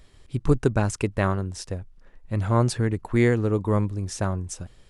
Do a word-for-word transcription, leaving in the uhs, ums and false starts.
He put the basket down on the step, and Hans heard a queer little grumbling sound inside.